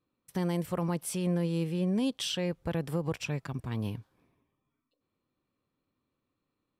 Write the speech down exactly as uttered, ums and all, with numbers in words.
Частина інформаційної війни чи передвиборчої кампанії?